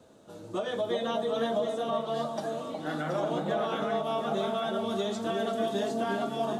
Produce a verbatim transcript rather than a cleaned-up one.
भवे भवेनादि भवे भवसलो नमो देवाय नमो ज्येष्ठाय नमो ज्येष्ठाय नमो